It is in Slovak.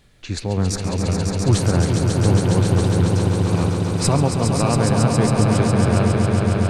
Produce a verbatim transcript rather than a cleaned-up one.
Či slovenský obraz ustráži z tohoto ostrovu. V samotnom závere napriek tomu, že sme